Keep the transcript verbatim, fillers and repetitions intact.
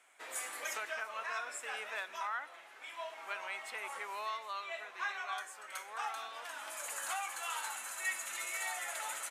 So come with us, Eve and Mark, when we take you all over the U S and the world.